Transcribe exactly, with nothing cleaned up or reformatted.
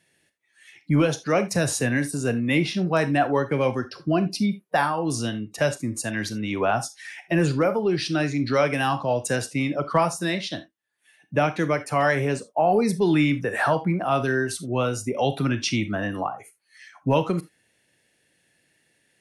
U S Drug Test Centers is a nationwide network of over twenty thousand testing centers in the U S and is revolutionizing drug and alcohol testing across the nation. Doctor Bakhtari has always believed that helping others was the ultimate achievement in life. Welcome.